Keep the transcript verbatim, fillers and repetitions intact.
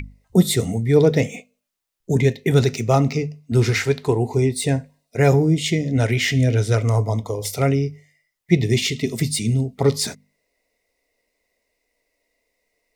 У цьому бюлетені уряд і великі банки дуже швидко рухаються, реагуючи на рішення Резервного банку Австралії підвищити офіційну процентну